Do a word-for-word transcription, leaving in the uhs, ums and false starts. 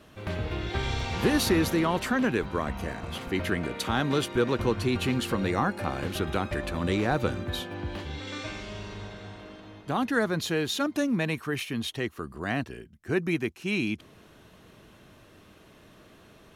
This is The Alternative Broadcast, featuring the timeless biblical teachings from the archives of Doctor Tony Evans. Doctor Evans says something many Christians take for granted could be the key